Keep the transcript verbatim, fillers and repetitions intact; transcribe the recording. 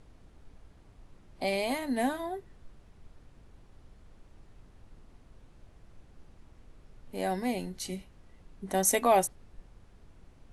É, não, realmente. Então você gosta.